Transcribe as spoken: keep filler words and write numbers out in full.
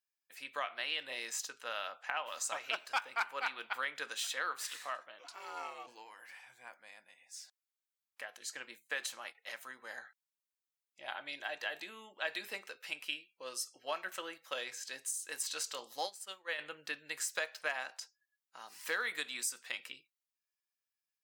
If he brought mayonnaise to the palace, I hate to think of what he would bring to the sheriff's department. Oh, Lord, that mayonnaise. God, there's going to be Vegemite everywhere. Yeah, I mean, I, I do I do think that Pinky was wonderfully placed. It's it's just a lull so random, didn't expect that. Um, very good use of Pinky.